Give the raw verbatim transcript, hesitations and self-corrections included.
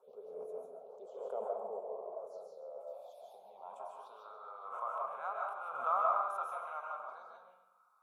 Cam acest foarte nereat, dar s-a terminat.